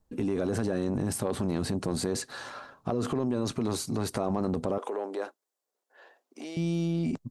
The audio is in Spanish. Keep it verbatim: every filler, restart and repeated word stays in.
ilegales allá en, en Estados Unidos. Entonces a los colombianos pues los, los estaba mandando para Colombia. Y